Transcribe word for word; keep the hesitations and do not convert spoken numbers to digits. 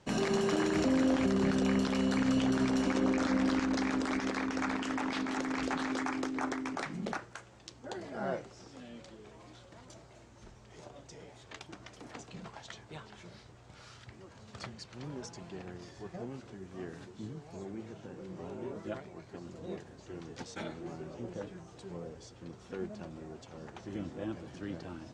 To Gary, we're coming through here. Mm-hmm. When we hit that environment, yeah. we're coming here during the descent line. Okay. Twice, and the third time we retired. So you're going to vamp it three times.